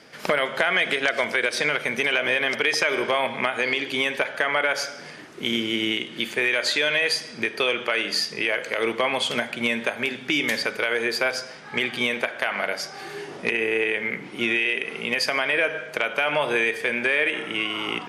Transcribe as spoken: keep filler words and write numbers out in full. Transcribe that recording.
Bueno, CAME, que es la Confederación Argentina de la Mediana Empresa, agrupamos más de mil quinientas cámaras y, y federaciones de todo el país. Y agrupamos unas quinientas mil pymes a través de esas mil quinientas cámaras. Eh, y, de, y de esa manera tratamos de defender y